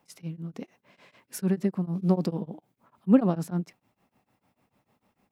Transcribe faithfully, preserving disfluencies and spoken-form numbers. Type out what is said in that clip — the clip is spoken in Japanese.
しているので、それでこの喉を村原さんって